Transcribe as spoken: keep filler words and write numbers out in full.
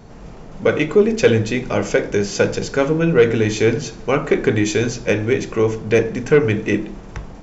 But equally challenging are factors such as government regulations, market conditions and wage growth that determine it.